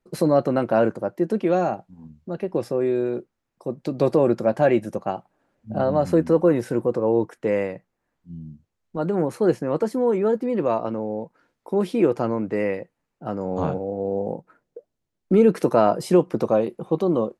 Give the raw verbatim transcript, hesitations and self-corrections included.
その後なんかあるとかっていう時は、うん、まあ、結構そういうこうドトールとかタリーズとか、うん、あまあそういったところにすることが多くて、うん、まあでもそうですね、私も言われてみればあのコーヒーを頼んであの、はい、ミルクとかシロップとかほとんど